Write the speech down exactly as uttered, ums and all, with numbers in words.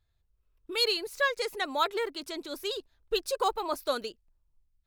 మీరు ఇన్స్టాల్ చేసిన modular kitchen చూసి పిచ్చి కోపమొస్తోంది.